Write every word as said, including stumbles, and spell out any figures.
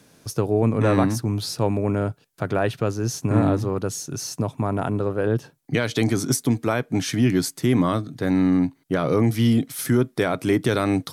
Testosteron oder mhm. Wachstumshormone vergleichbar ist. Ne? Mhm. Also das ist nochmal eine andere Welt. Ja, ich denke, es ist und bleibt ein schwieriges Thema, denn ja, irgendwie führt der Athlet ja dann